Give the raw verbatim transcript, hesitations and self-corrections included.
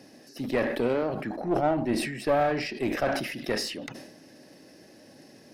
Instigateur du courant des usages et gratifications.